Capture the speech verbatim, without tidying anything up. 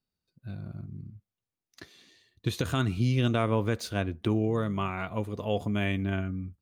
Um, dus er gaan hier en daar wel wedstrijden door, maar over het algemeen um,